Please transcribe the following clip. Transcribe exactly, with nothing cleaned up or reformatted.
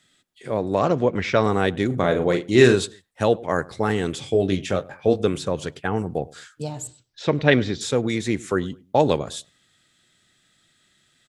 You know, a lot of what Michelle and I do, by the way, is help our clients hold each other, hold themselves accountable. Yes. Sometimes it's so easy for all of us